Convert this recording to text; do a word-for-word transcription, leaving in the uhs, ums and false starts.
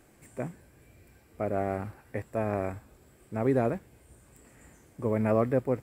Está para estas Navidades. Gobernador de Puerto